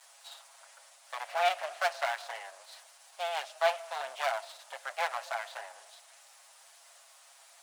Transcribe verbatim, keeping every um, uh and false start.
But if we confess our sins, he is faithful and just to forgive us our sins